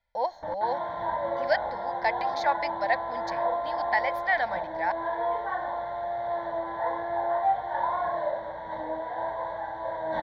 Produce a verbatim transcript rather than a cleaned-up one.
ಓಹೋ, ಇವತ್ತು ಕಟಿಂಗ್ ಶಾಪಿಗೆ ಬರಕ್ ಮುಂಚೆ ನೀವು ತಲೆ ಸ್ನಾನ ಮಾಡಿದ್ರಾ?